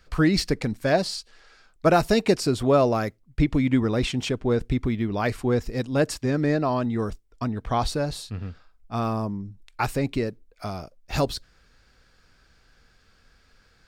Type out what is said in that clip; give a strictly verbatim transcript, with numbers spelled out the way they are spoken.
priest to confess, but I think it's as well like people you do relationship with, people you do life with. It lets them in on your on your process. Mm-hmm. Um, I think it uh, helps